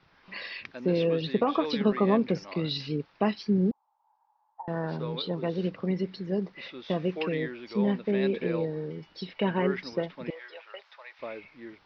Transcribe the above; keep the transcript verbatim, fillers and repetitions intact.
And C'est, this heu, je was sais the pas encore si je auxiliary recommande engine parce que on it. j'ai pas fini. Hem, So it j'ai regardé was les premiers épisodes. this was C'est avec, forty heu, years ago, Tina and the Fey et Fantail heu, Steve Carell, tu version was sais, de twenty The years or Office. twenty-five years